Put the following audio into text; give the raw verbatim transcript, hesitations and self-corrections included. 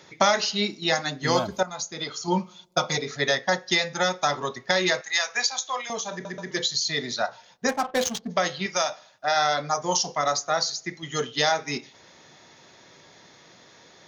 Υπάρχει η αναγκαιότητα ναι. να στηριχθούν τα περιφερειακά κέντρα, τα αγροτικά ιατρεία. Δεν σας το λέω ως αντιπολίτευση ΣΥΡΙΖΑ. Δεν θα πέσω στην παγίδα α, να δώσω παραστάσεις τύπου Γεωργιάδη